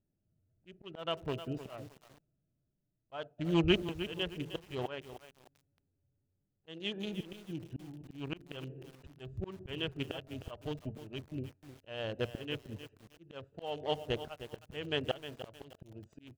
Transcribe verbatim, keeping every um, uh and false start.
people that are producers, but do you reap the benefits of your work? And even if you do, you reap them the full benefit that you're supposed to be reaping, uh, the benefit in the form of the, the payment that you're supposed to receive.